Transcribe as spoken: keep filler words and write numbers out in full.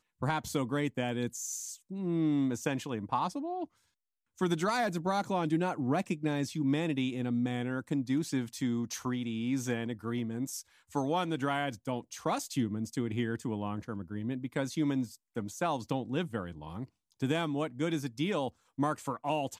perhaps so great that it's mm, essentially impossible? For the Dryads of Brokilon do not recognize humanity in a manner conducive to treaties and agreements. For one, the Dryads don't trust humans to adhere to a long-term agreement because humans themselves don't live very long. To them, what good is a deal marked for all